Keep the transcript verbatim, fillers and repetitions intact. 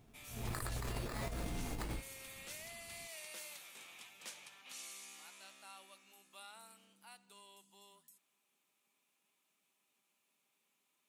Matatawag mo bang adobo?